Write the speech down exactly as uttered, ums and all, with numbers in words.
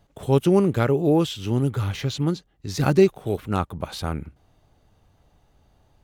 كھوژوُن گھرٕ اوس زوٗنہٕ گاشس منز زیادٕے خوفناک باسان ۔